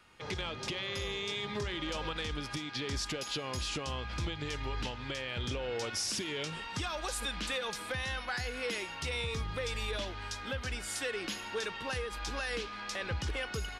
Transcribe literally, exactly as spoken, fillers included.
Checking out Game Radio. My name is D J Stretch Armstrong. I'm in here with my man Lord Sear. Yo, what's the deal, fam? Right here, Game Radio, Liberty City, where the players play and the Pampers